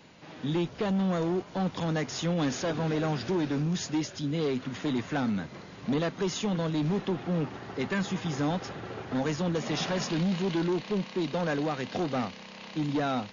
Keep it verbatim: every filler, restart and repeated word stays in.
Les canons à eau entrent en action, un savant mélange d'eau et de mousse destiné à étouffer les flammes. Mais la pression dans les motopompes est insuffisante. En raison de la sécheresse, le niveau de l'eau pompée dans la Loire est trop bas. Il y a